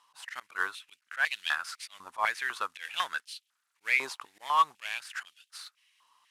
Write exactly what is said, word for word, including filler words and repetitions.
trumpeters with dragon masks on the visors of their helmets raised long brass trumpets.